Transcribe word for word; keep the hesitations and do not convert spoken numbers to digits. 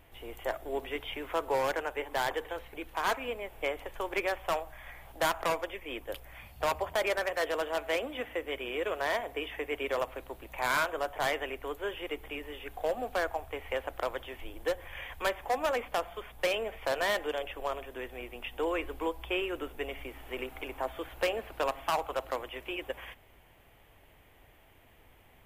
O objetivo agora, na verdade, é transferir para o I N S S essa obrigação da prova de vida. Então, a portaria, na verdade, ela já vem de fevereiro, né? Desde fevereiro ela foi publicada, ela traz ali todas as diretrizes de como vai acontecer essa prova de vida, mas como ela está suspensa, né, durante o ano de dois mil e vinte e dois, o bloqueio dos benefícios, ele ele está suspenso pela falta da prova de vida.